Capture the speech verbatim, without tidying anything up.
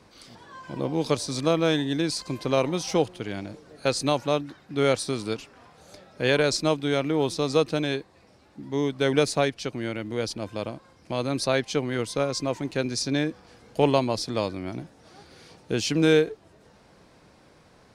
Valla bu hırsızlarla ilgili sıkıntılarımız çoktur yani. Esnaflar duyarsızdır. Eğer esnaf duyarlı olsa zaten bu devlet sahip çıkmıyor yani bu esnaflara. Madem sahip çıkmıyorsa esnafın kendisini kollaması lazım yani. E şimdi